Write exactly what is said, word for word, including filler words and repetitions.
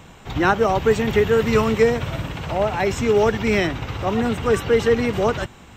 यहाँ पे operation theatre भी होंगे और आईसीयू वार्ड भी हैं, तो हमने उसको स्पेशली बहुत